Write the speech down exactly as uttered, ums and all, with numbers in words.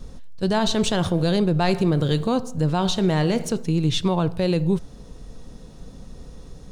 תודה השם שאנחנו גרים בבית עם מדרגות, דבר שמאלץ אותי לשמור על פלא גוף